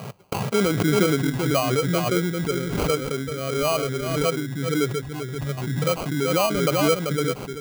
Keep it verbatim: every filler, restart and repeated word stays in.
Una distinzione digitale, una distinzione digitale, una distinzione digitale,